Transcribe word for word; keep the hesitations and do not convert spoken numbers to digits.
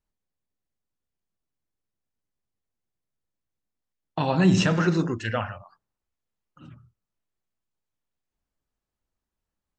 哦，那以前不是自助结账是吧？